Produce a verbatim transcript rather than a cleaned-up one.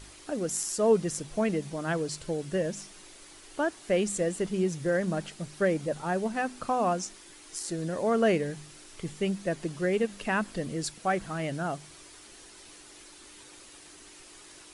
I was so disappointed when I was told this, but Fay says that he is very much afraid that I will have cause, sooner or later, to think that the grade of captain is quite high enough.